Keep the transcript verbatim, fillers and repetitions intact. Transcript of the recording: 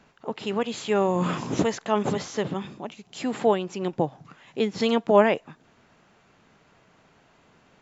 Okay, what is your first come first serve? Huh? What do you queue for in Singapore? In Singapore, right?